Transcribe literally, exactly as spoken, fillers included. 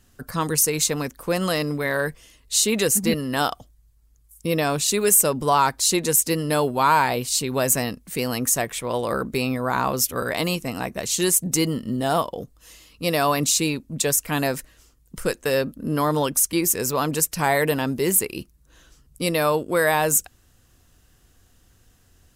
conversation with Quinlan where she just mm-hmm. didn't know. You know, she was so blocked. She just didn't know why she wasn't feeling sexual or being aroused or anything like that. She just didn't know, you know, and she just kind of put the normal excuses. Well, I'm just tired and I'm busy, you know, whereas